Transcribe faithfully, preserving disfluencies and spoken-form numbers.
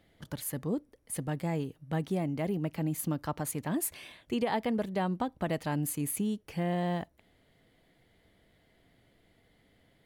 tersebut sebagai bagian dari mekanisme kapasitas tidak akan berdampak pada transisi ke